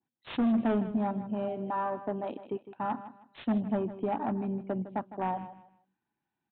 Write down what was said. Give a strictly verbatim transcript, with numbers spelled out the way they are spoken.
Hringhlei hniang he nau ka neih tikah hringhlei tiah a min kan sak lai.